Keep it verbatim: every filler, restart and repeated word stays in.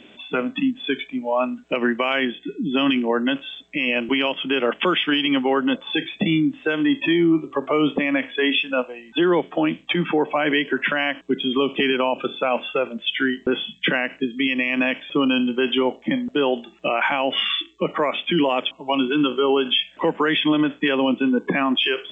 seventeen sixty-one, a revised zoning ordinance. And we also did our first reading of Ordinance sixteen seventy-two, the proposed annexation of a zero point two four five acre tract, which is located off of South seventh Street. This tract is being annexed so an individual can build a house across two lots. One is in the village corporation limits, the other one's in the township.